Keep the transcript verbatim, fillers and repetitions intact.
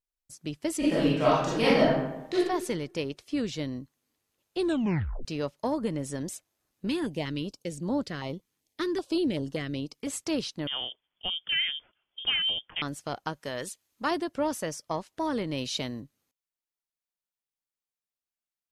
must be physically brought together to facilitate fusion. In a majority of organisms, male gamete is motile and the female gamete is stationary. Transfer occurs by the process of pollination.